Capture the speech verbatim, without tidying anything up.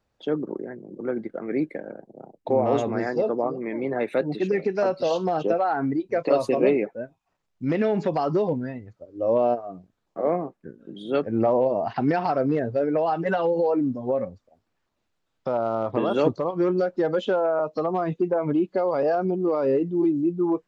تشاجرو يعني بقول لك دي في امريكا قوة ما عظمى يعني، بالظبط طبعا لا، مين هيفتش وكده كده هيفتش طالما تبع امريكا منطقة فخلاص سرية. فاهم؟ منهم في بعضهم يعني، فاللي هو اه بالظبط اللي هو حميها حراميها، فاهم؟ اللي هو عاملها وهو هو اللي مدورها. ف... فبس بالظبط. الطلاب بيقول لك يا باشا طالما هيفيد امريكا وهيعمل وهيعيد ويزيد و...